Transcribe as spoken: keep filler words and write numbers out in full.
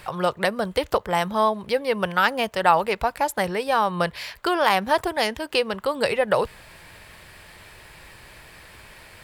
động lực để mình tiếp tục làm không? Giống như mình nói ngay từ đầu cái podcast này, lý do mà mình cứ làm hết thứ này thứ kia, mình cứ nghĩ ra đủ